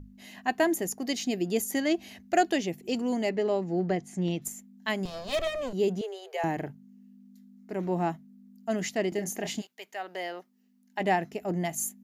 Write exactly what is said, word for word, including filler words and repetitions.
A tam se skutečně vyděsili, protože v iglu nebylo vůbec nic. Ani jeden jediný dar. Proboha, on už tady ten strašný pytel byl a dárky odnes.